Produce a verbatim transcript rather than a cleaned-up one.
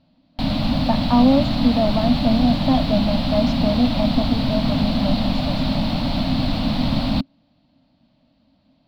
But ours be the one staying outside when my friends donate and hoping everybody will be successful.